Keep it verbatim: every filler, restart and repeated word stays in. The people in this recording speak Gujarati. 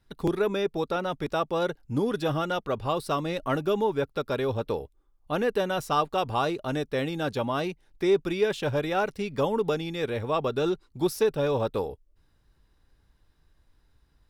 ખુર્રમે પોતાના પિતા પર નૂરજહાંના પ્રભાવ સામે અણગમો વ્યક્ત કર્યો હતો અને તેના સાવકા ભાઈ અને તેણીના જમાઈ, તે પ્રિય શહરયારથી ગૌણ બનીને રહેવા બદલ ગુસ્સે થયો હતો.